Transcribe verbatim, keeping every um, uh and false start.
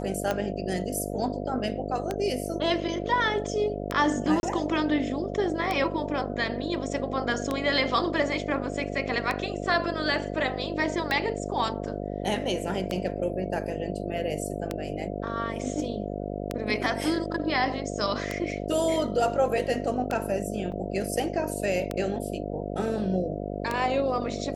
Quem sabe a gente ganha desconto também por causa disso. É verdade. As duas é. comprando juntas, né? Eu comprando da minha, você comprando da sua, ainda levando um presente pra você que você quer levar. Quem sabe eu não levo pra mim, vai ser um mega desconto. É mesmo, a gente tem que aproveitar que a gente merece também, né? Ai, sim. Aproveitar tudo numa viagem só. Tudo, aproveita e toma um cafezinho, porque eu sem café eu não fico. Amo. Ah, eu amo. A gente